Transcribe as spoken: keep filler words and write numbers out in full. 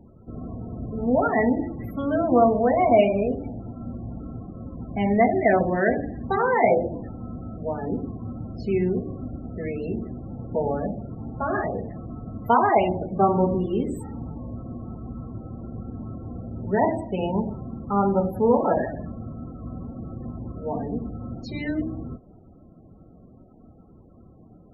One flew away, and then there were five. One, two, three, four, five. Five bumblebees resting on the floor. One, two,